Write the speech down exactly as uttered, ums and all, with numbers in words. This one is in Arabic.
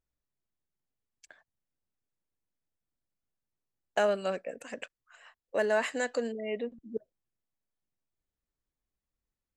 اه والله كانت حلوة. ولا احنا كنا يا دوب.